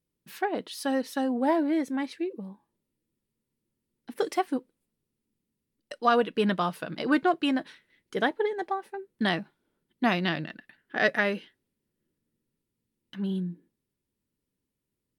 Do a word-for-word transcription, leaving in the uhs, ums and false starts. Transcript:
Fridge. So, so where is my street roll? I've looked everywhere. Why would it be in the bathroom? It would not be in the... Did I put it in the bathroom? No. No, no, no, no. I... I, I mean...